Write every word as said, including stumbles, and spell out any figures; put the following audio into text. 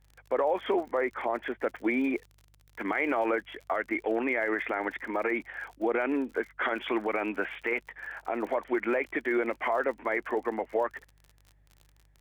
but also very conscious that we, to my knowledge, are the only Irish language committee within the council, within the state. And what we'd like to do, and a part of my programme of work,